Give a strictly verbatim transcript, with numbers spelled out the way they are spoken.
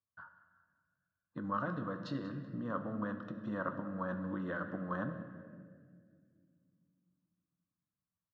I mwaka alip acel mia abongwen ki pyera abongwen wiye abongwen